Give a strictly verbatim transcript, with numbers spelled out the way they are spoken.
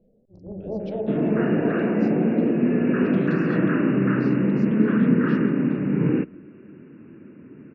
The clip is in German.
Als Johnny stellte sich heraus, dass er völlig geschwommen war.